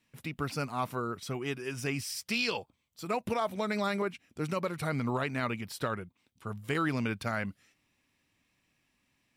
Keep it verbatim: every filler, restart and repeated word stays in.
fifty percent offer, so it is a steal. So don't put off learning language. There's no better time than right now to get started. For a very limited time,